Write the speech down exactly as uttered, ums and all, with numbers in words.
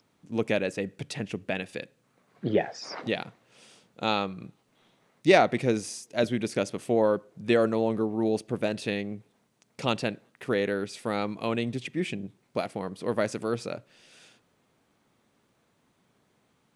look at it as a potential benefit. Yes. Yeah. Um, yeah, because as we've discussed before, there are no longer rules preventing content creators from owning distribution platforms or vice versa.